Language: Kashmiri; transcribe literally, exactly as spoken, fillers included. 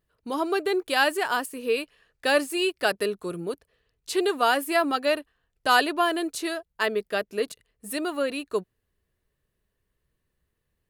محمدن کیٛازِ آسہِ ہے کرزی قتل کوٚرمُت چھنہٕ واضح مگر طالبانن چھِ امہِ قتلٕچ ذمہٕ وٲری قبول۔